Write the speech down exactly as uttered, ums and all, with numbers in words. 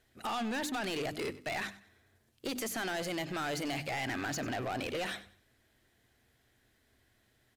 On myös vaniljatyyppejä. Itse sanoisin, että mä olisin ehkä enemmän semmoinen vanilja.